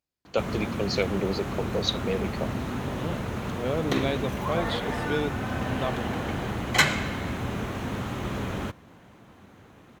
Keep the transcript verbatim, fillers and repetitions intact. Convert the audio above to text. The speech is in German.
Ich dachte, die Konservendose kommt aus Amerika. Ja, leider falsch. Es wird nach